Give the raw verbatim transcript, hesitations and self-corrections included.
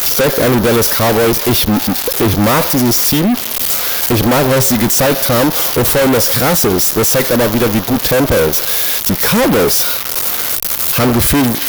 Respekt an die Dallas Cowboys. Ich, ich mag dieses Team. Ich mag, was sie gezeigt haben. Und vor allem das Krasse ist, das zeigt aber wieder, wie gut Tampa ist. Die Cowboys haben gefühlt